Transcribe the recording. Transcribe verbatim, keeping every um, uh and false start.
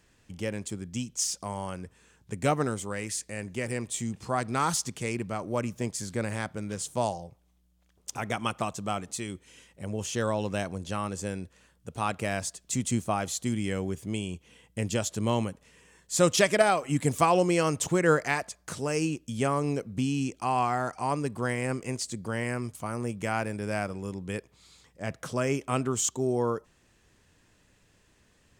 Get into the deets on the governor's race and get him to prognosticate about what he thinks is going to happen this fall. I got my thoughts about it too, and we'll share all of that when John is in the podcast two twenty-five studio with me in just a moment. So check it out. You can follow me on Twitter at Clay Young B R, on the gram, Instagram. Finally got into that a little bit at Clay underscore